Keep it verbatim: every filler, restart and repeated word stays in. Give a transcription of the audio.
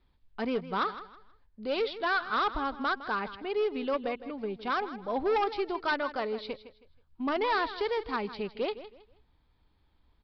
અરે વાહ! દેશના આ ભાગમાં કાશ્મીરી વિલો બેટનું વેચાણ બહુ ઓછી દુકાનો કરે છે. મને આશ્ચર્ય થાય છે કે